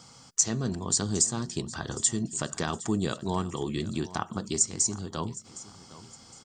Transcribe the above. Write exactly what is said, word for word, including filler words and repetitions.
請問我想去沙田排頭村佛教般若安老院要搭乜嘢車先去到？